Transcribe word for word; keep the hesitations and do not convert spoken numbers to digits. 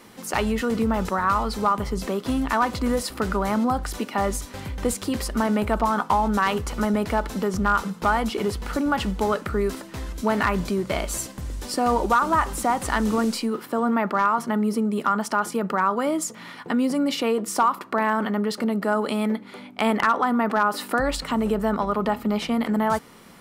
I usually do my brows while this is baking. I like to do this for glam looks because this keeps my makeup on all night. My makeup does not budge. It is pretty much bulletproof when I do this. So while that sets, I'm going to fill in my brows, and I'm using the Anastasia Brow Wiz. I'm using the shade Soft Brown, and I'm just going to go in and outline my brows first, kind of give them a little definition, and then I like